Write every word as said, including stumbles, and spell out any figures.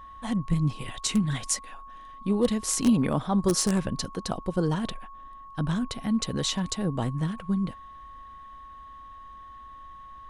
Had been here two nights ago, you would have seen your humble servant at the top of a ladder, about to enter the chateau by that window.